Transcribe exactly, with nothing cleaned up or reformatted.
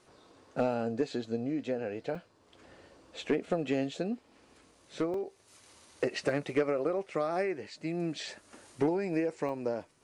And this is the new generator, straight from Jensen. So it's time to give it a little try. The steam's blowing there from the